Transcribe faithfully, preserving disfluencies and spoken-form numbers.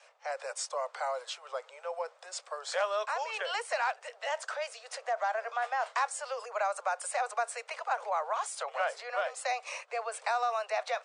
had that star power that you were like, you know what, this person. L L Cool I mean, J. listen, I, th- that's crazy. You took that right out of my mouth. Absolutely what I was about to say. I was about to say, think about who our roster was. Right, Do you know right. what I'm saying? There was L L on Def Jam.